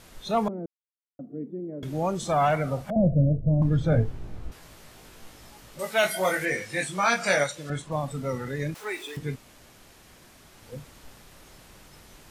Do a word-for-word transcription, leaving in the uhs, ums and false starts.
Someone is preaching as one side of a passionate conversation. But that's what it is. It's my task and responsibility in preaching to